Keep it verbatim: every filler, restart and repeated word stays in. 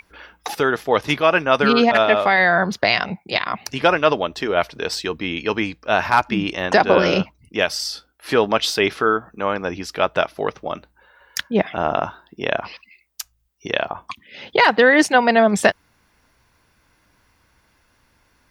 third or fourth. He got another. He had uh, a firearms ban. Yeah. He got another one too after this. You'll be you'll be uh, happy and doubly. Uh, yes, feel much safer knowing that he's got that fourth one. Yeah. Uh, yeah. Yeah. Yeah. There is no minimum sentence.